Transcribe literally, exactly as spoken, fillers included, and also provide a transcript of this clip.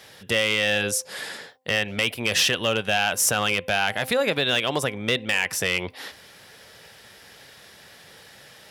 day is and making a shitload of that, selling it back. I feel like I've been like almost like min-maxing